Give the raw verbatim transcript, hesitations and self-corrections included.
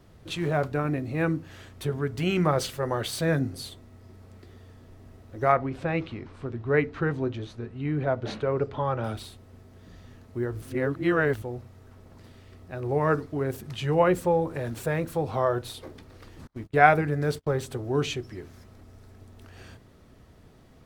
what you have done in him to redeem us from our sins. God, we thank you for the great privileges that you have bestowed upon us. We are very grateful. And Lord, with joyful and thankful hearts, we've gathered in this place to worship you.